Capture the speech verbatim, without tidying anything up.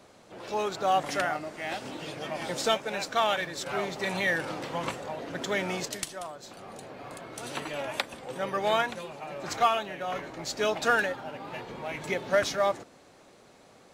Closed off trap. If something is caught, it is squeezed in here between these two jaws. Number one, if it's caught on your dog, you can still turn it, get pressure off.